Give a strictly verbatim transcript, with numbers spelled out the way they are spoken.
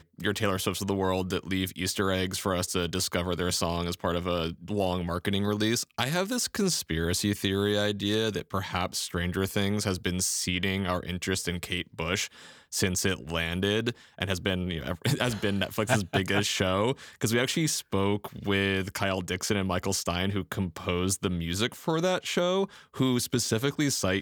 your Taylor Swifts of the world that leave Easter eggs for us to discover their song as part of a long marketing release. I have this conspiracy theory idea that perhaps Stranger Things has been seeding our interest in Kate Bush since it landed and has been, you know, has been Netflix's biggest show. Because we actually spoke with Kyle Dixon and Michael Stein, who composed the music for that show, who specifically cite